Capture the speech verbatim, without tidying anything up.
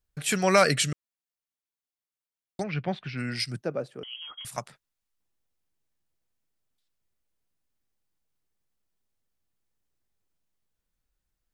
actuellement là et que je me je pense que je je me tabasse, tu vois? Je frappe.